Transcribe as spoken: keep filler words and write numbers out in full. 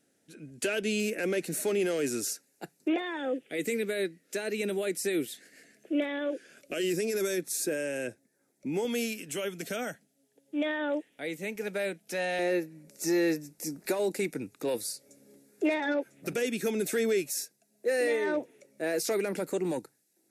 Daddy and making funny noises. No. Are you thinking about Daddy in a white suit? No. Are you thinking about uh, Mummy driving the car? No. Are you thinking about uh, d- d- goalkeeping gloves? No. The baby coming in three weeks? Yay. No. Uh, Strawberry Lamb Clock Cuddle Mug?